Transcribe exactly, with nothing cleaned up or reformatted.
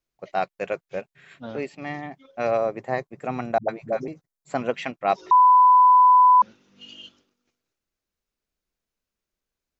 ताक पे रखकर, तो हाँ। इसमें अ, विधायक विक्रम मंडावी का भी संरक्षण प्राप्त है।